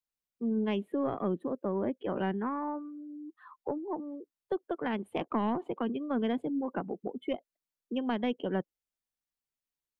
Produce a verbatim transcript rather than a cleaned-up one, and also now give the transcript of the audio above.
Ừm, ngày xưa ở chỗ tớ ấy, kiểu là, nó cũng không tức tức là sẽ có sẽ có những người người ta sẽ mua cả một bộ truyện, nhưng mà đây, kiểu là